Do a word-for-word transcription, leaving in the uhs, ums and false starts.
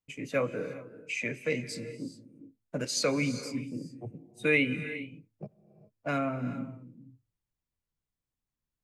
学校的学费支付，它的收益支付，所以，嗯，